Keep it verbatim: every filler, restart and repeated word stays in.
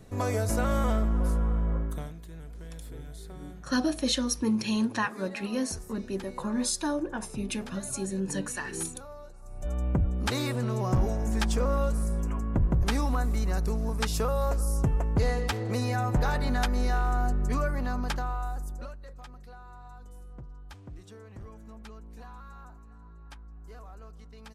Club officials maintained that Rodriguez would be the cornerstone of future postseason success.